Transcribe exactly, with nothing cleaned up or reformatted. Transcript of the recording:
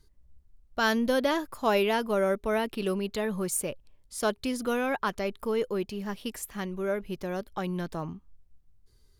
পাণ্ডদাহ খইৰাগড়ৰ পৰা কিলোমিটাৰ হৈছে ছত্তীশগড়ৰ আটাইতকৈ ঐতিহাসিক স্থানবোৰৰ ভিতৰত অন্যতম।